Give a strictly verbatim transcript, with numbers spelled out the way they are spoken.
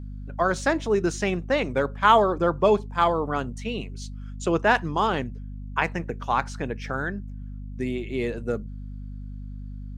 are essentially the same thing. They're power, they're both power run teams. So with that in mind, I think the clock's going to churn. The the